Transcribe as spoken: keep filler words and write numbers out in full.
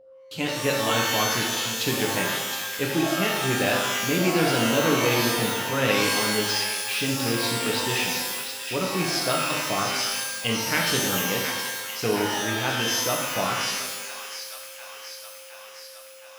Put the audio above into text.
Can't get live boxes to Japan. If we can't do that, maybe there's another way we can prey on this Shinto superstition. What if we stuff a fox and taxidermy it? So we have this stuffed fox